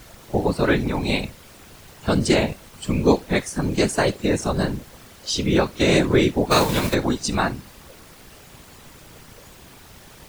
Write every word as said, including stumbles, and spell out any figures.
보고서를 인용해 현재 중국 백삼 개 사이트에서는 십이억 개의 웨이보가 운영되고 있지만